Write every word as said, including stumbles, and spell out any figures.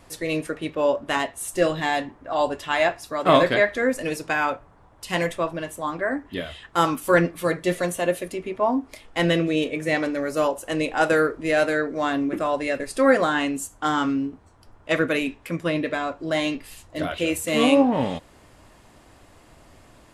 screening for people that still had all the tie-ups for all the oh, other okay. characters, and it was about ten or twelve minutes longer. Yeah. Um, for an, for a different set of fifty people, and then we examined the results. And the other the other one with all the other storylines, um, everybody complained about length and gotcha. pacing. Oh.